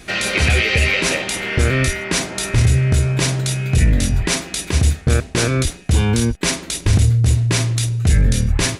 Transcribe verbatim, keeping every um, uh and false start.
You know you're gonna get there.